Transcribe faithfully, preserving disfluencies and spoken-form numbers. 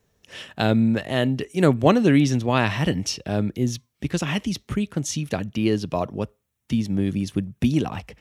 Um, and, you know, one of the reasons why I hadn't um, is because I had these preconceived ideas about what these movies would be like.